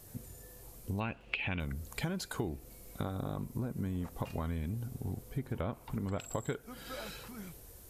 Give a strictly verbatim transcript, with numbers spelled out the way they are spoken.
Light cannon. Cannon's cool. Um, let me pop one in. We'll pick it up, put it in my back pocket.